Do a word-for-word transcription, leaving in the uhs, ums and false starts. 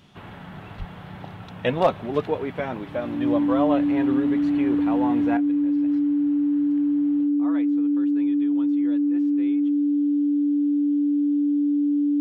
And look, look what we found. We found the new umbrella and a Rubik's Cube. How long has that been missing? All right, so the first thing to do once you're at this stage